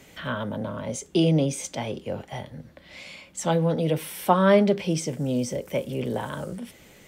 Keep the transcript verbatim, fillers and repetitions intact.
harmonise any state you're in. So I want you to find a piece of music that you love